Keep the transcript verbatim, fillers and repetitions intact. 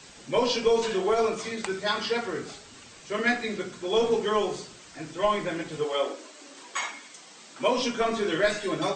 Moshe goes to the well and sees the town shepherds tormenting the, the local girls and throwing them into the well. Moshe comes to the rescue and helps